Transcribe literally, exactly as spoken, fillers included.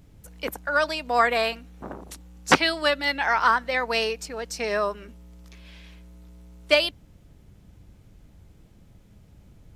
It's early morning. Two women are on their way to a tomb. They